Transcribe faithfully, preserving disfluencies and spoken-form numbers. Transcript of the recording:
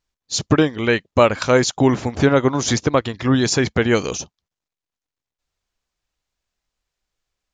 Spring Lake Park High School funciona con un sistema que incluye seis periodos.